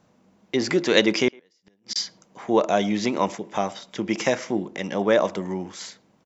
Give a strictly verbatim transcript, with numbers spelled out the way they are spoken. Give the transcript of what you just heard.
it's good to educate residents who are using on footpaths to be careful and aware of the rules